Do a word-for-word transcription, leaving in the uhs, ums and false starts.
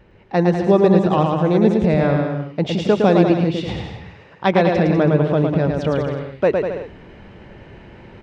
And this woman is awesome. Her name is Pam, and she's so funny because she, I gotta tell you my little funny Pam story. But